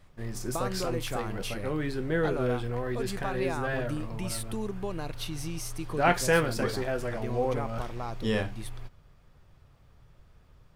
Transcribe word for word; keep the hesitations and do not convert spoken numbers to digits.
It's, it's like some thing it's like, oh, he's a mirror allora, version, or he just kind of is there. Di disturbo narcisistico. Dark Samus actually has like a lot of yeah.